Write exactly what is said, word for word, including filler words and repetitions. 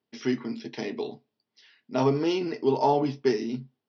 frequency table. Now the mean will always be